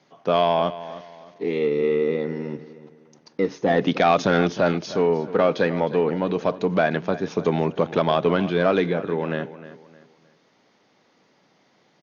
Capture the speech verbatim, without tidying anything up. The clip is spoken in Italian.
e, estetica, cioè nel senso, però cioè, in modo, in modo fatto bene, infatti è stato molto acclamato, ma in generale Garrone.